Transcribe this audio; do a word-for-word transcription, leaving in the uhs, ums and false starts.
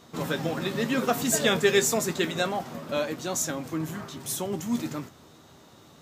En fait, bon, les, les biographies, ce qui est intéressant, c'est qu'évidemment, euh, eh bien, c'est un point de vue qui, sans doute, est un